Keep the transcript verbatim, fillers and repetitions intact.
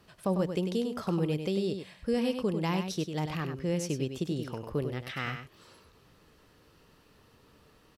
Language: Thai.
Forward Thinking Community เพื่อให้คุณได้คิดและทำเพื่อชีวิตที่ดีของคุณนะคะ